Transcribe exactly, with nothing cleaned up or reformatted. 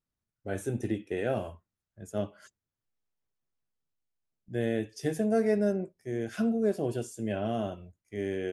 말씀드릴게요. 그래서 네 제 생각에는 그 한국에서 오셨으면 그